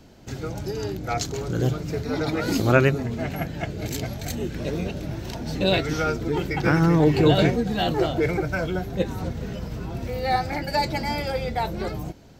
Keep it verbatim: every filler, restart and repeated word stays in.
Kemarin ah oke oke